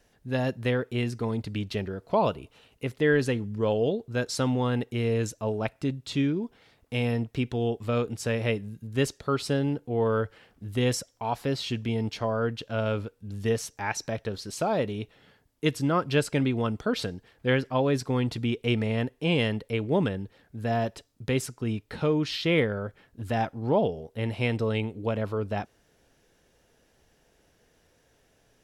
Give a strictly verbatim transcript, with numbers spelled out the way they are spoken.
that there is going to be gender equality. If there is a role that someone is elected to and people vote and say, hey, this person or this office should be in charge of this aspect of society, it's not just going to be one person. There's always going to be a man and a woman that basically co-share that role in handling whatever that